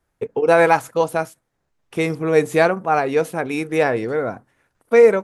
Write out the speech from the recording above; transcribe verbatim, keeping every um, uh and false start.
una de las cosas que influenciaron para yo salir de ahí, ¿verdad? Pero